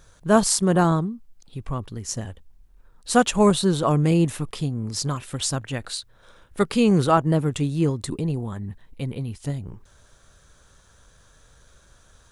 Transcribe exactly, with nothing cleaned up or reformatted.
"Thus, madame," he promptly said, "such horses are made for kings, not for subjects, for kings ought never to yield to anyone in anything."